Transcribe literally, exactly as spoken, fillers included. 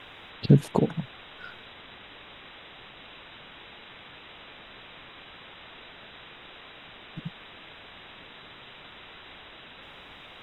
結構。